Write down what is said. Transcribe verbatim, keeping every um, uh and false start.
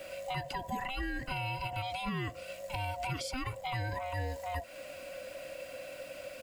lo que ocurrió eh, en el día eh, de ayer, lo, lo, lo